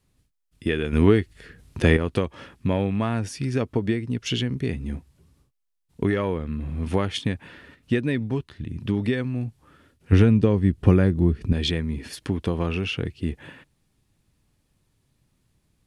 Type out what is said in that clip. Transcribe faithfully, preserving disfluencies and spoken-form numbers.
Jeden łyk tej oto małomazji zapobiegnie przeziębieniu. Ująłem właśnie jednej butli długiemu rzędowi poległych na ziemi współtowarzyszek i